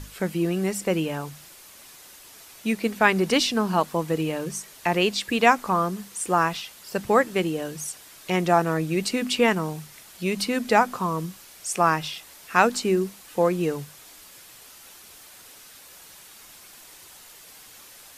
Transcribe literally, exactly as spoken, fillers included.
for viewing this video. You can find additional helpful videos at h p dot com slash support videos and on our YouTube channel, youtube dot com slash how to for you.